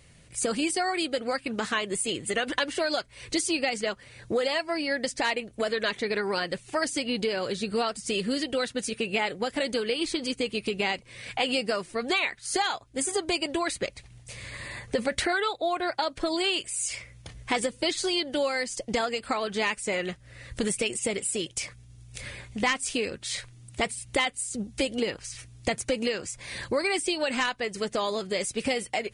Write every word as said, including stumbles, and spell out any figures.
So he's already been working behind the scenes. And I'm, I'm sure, look, just so you guys know, whenever you're deciding whether or not you're going to run, the first thing you do is you go out to see whose endorsements you can get, what kind of donations you think you can get, and you go from there. So this is a big endorsement. The Fraternal Order of Police has officially endorsed Delegate Carl Jackson for the state Senate seat. That's huge. That's that's big news. That's big news. We're going to see what happens with all of this because